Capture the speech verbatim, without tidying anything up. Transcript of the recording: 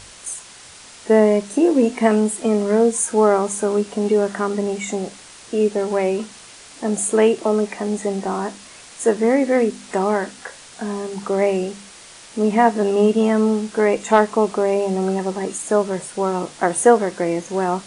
The kiwi comes in rose swirl, so we can do a combination either way. Um, slate only comes in dot. It's a very, very dark um, gray. We have a medium gray, charcoal gray, and then we have a light silver swirl, or silver gray as well.